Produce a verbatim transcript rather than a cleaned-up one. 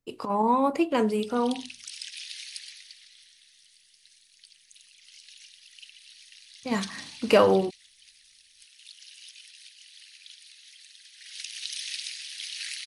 Có thích làm gì không? Thế à? Kiểu